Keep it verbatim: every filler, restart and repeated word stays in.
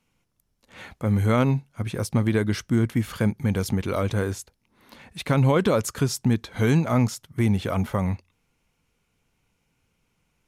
Beim Hören habe ich erst mal wieder gespürt, wie fremd mir das Mittelalter ist. Ich kann heute als Christ mit Höllenangst wenig anfangen.